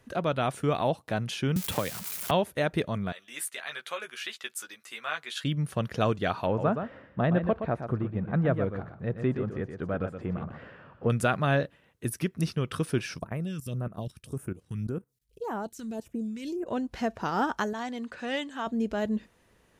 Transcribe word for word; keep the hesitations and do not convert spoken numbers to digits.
aber dafür auch ganz schön teuer. Auf R P Online lest ihr eine tolle Geschichte zu dem Thema, geschrieben von Claudia Hauser. Meine Podcast-Kollegin Anja Wölker erzählt uns jetzt über das Thema. Und sag mal, es gibt nicht nur Trüffelschweine, sondern auch Trüffelhunde. Ja, zum Beispiel Millie und Peppa. Allein in Köln haben die beiden